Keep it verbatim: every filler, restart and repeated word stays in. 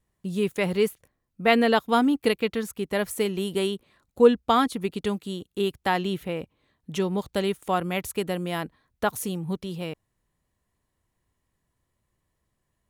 یہ فہرست بین الاقوامی کرکٹرز کی طرف سے لی گئی کل پانچ وکٹوں کی ایک تالیف ہے جو مختلف فارمیٹس کے درمیان تقسیم ہوتی ہے۔